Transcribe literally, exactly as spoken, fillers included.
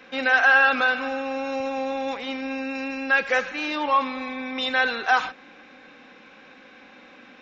الذين آمنوا إن كثيرا من الأحبار